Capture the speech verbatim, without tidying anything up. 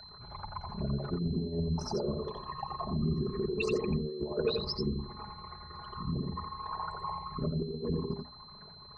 uh, coming in, so we use it for the secondary water system.